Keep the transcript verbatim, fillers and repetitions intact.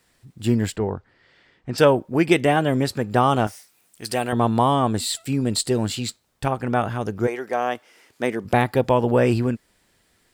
junior store. And so we get down there, Miss McDonough is down there. My mom is fuming still, and she's talking about how the grader guy made her back up all the way. He went,